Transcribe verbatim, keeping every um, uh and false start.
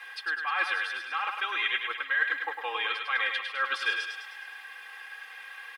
Advisors is not affiliated with American Portfolios Financial Services.